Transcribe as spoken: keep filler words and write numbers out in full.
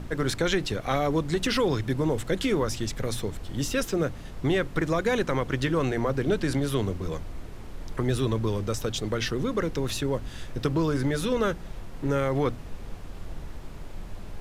Я говорю, скажите, а вот для тяжелых бегунов какие у вас есть кроссовки? Естественно, мне предлагали там определенные модели, но это из Мизуно было. У Мизуно было достаточно большой выбор этого всего. Это было из Мизуно, вот.